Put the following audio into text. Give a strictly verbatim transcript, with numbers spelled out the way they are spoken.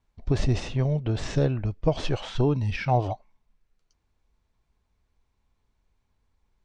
Possession de celles de Port-sur-Saône et Champvans.